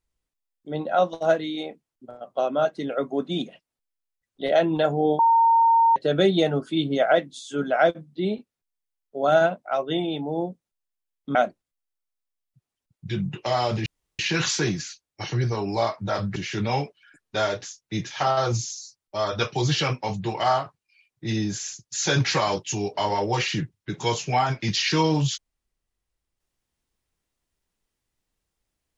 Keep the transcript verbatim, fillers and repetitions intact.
من أظهر مقامات العبودية، لأنه يتبين فيه عجز العبد وعظيم مال. The, uh, the Sheikh says, Hafidhahullah, that you should know that it has uh, the position of dua is central to our worship, because one, it shows